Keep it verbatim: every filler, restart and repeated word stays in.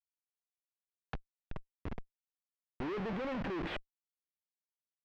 We're beginning to